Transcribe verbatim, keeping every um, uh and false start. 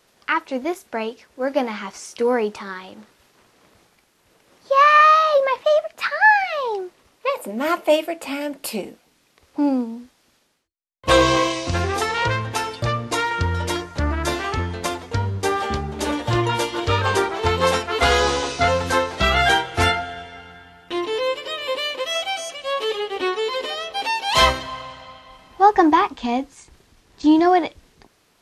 After this break, we're gonna have story time. Yay! My favorite time! That's my favorite time too. Hmm. Welcome back, kids. Do you know what it,